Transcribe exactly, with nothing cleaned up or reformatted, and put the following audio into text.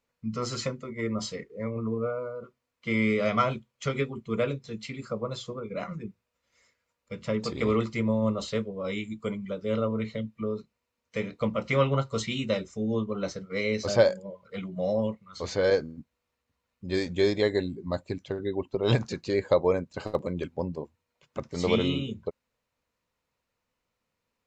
Entonces siento que, no sé, es un lugar que además el choque cultural entre Chile y Japón es súper grande, ¿cachai? Porque por Sí, último, no sé, pues ahí con Inglaterra, por ejemplo, te- compartimos algunas cositas, el fútbol, la o cerveza, sea, como el humor, no o sé. sea, yo, yo diría que el- más que el choque cultural entre Chile y Japón, entre Japón y el mundo, partiendo por el, Sí,